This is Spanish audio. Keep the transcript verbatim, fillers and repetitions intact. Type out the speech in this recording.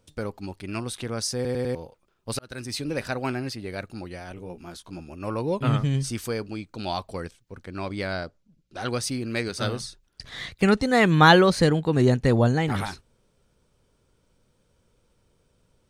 pero como que no los quiero hacer. O, o sea, la transición de dejar one-liners y llegar como ya a algo más como monólogo, uh-huh. sí fue muy como awkward, porque no había algo así en medio, ¿sabes? Uh-huh. Que no tiene de malo ser un comediante de one-liners. Ajá.